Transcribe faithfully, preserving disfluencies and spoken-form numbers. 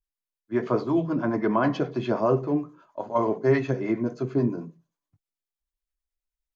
Wir versuchen, eine gemeinschaftliche Haltung auf europäischer Ebene zu finden.